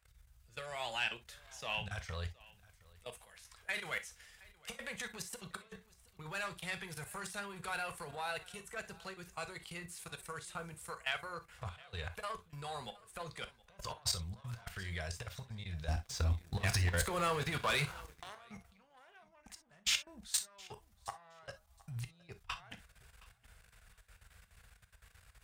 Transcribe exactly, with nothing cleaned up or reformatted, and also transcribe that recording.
they're all out. So naturally, of course. Anyways, camping trip was still good. We went out camping. It was the first time we've got out for a while. Kids got to play with other kids for the first time in forever. Oh, hell yeah. It felt normal. It felt good. That's awesome. Love that for you guys. Definitely needed that. So, love yeah. to hear What's it. What's going on with you, buddy? Um, you know what I wanted to mention? So, uh, the